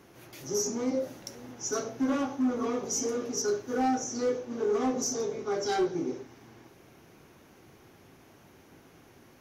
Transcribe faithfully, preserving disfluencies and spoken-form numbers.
जिसमें सत्रह कुल नौ विषयों की सत्रह से कुल नौ विषयों की पहचान की गई।